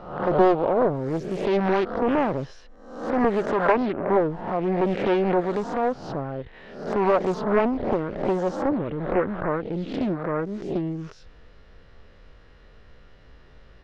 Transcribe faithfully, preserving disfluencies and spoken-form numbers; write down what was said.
Above all is the same white clematis, some of its abundant growth having been trained over the south side, so that this one plant plays a somewhat important part in two garden scenes.